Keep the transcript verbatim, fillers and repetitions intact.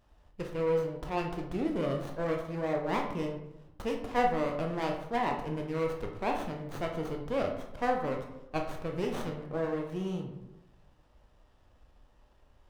If there isn't time to do this, or if you are walking, take cover and lie flat in the nearest depression, such as a ditch, culvert, excavation, or ravine.